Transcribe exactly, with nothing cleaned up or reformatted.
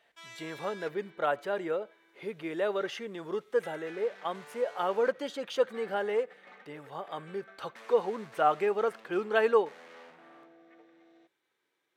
जेव्हा नवीन प्राचार्य हे गेल्या वर्षी निवृत्त झालेले आमचे आवडते शिक्षक निघाले, तेव्हा आम्ही थक्क होऊन जागेवरच खिळून राहिलो.